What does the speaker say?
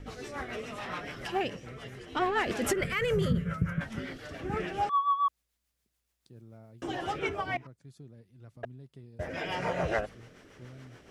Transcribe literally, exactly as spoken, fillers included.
Okay. All right, it's an enemy. Que la, la familia que